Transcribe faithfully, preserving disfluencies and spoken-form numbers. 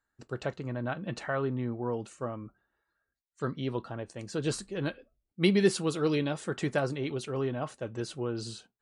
protecting an, an entirely new world from from evil kind of thing. So just maybe this was early enough for two thousand eight was early enough that this was